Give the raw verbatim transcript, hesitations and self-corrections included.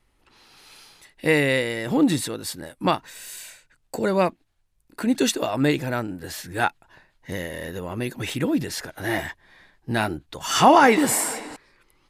えー、本日はですね、まあこれは国としてはアメリカなんですが、えー、でもアメリカも広いですからね、なんとハワイです。